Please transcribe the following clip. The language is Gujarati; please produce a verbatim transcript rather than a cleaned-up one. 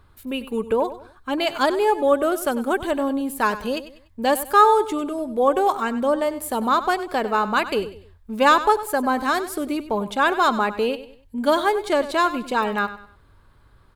બિકુટો અને અન્ય બોડો સંગઠનોની સાથે દસકાઓ જૂનું બોડો આંદોલન સમાપન કરવા માટે વ્યાપક સમાધાન સુધી પહોંચાડવા માટે ગહન ચર્ચા વિચારણા